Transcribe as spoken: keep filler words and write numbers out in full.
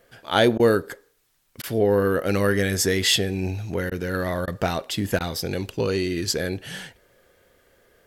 I work for an organization where there are about two thousand employees, and